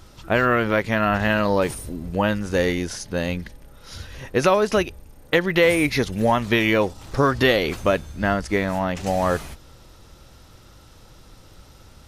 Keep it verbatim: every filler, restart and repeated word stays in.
I don't know if I cannot handle like Wednesdays thing. It's always like every day it's just one video per day, but now it's getting like more.